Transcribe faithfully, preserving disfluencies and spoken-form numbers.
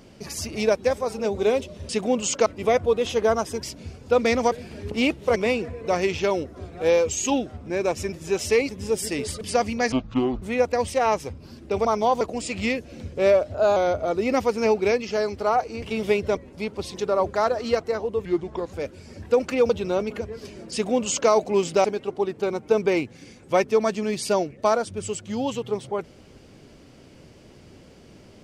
Ir até a Fazenda Rio Grande, segundo os carros, e vai poder chegar na cento também não vai. E para mim da região é, sul, né, da cento e dezesseis e dezesseis, precisa vir mais vir até o Ceasa. Então uma nova vai conseguir é, a, ali na Fazenda Rio Grande já entrar e quem vem vir para o sentido Araucária e ir até a rodovia do Café. Então cria uma dinâmica. Segundo os cálculos da metropolitana também vai ter uma diminuição para as pessoas que usam o transporte